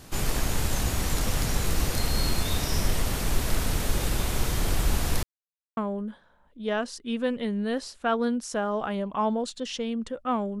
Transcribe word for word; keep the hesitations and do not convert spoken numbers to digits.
Yes, even in this felon cell I am almost ashamed to own